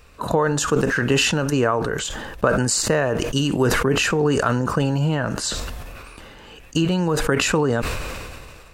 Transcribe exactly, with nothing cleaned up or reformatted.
in accordance with the tradition of the elders, but instead eat with ritually unclean hands. Eating with ritually unclean